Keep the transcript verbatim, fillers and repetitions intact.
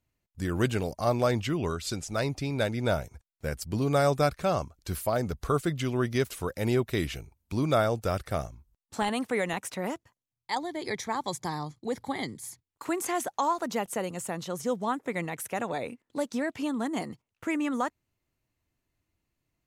the original online jeweler since nineteen ninety-nine. That's Blue Nile dot com to find the perfect jewelry gift for any occasion. Blue Nile dot com. Planning for your next trip? Elevate your travel style with Quince. Quince has all the jet-setting essentials you'll want for your next getaway, like European linen, premium luxe.